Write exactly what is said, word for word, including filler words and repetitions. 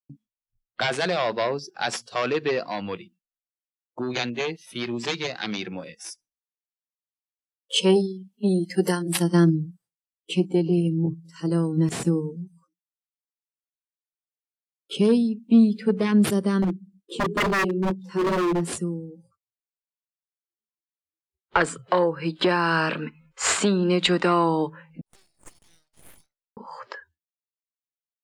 غزل آواز از طالب آملی. گوینده فیروزه امیرمعز. کی بی تو دم زدم که دل مبتلا نسوخت، کی بی تو دم زدم که دل مبتلا نسوخت. از آه گرم سینه جدا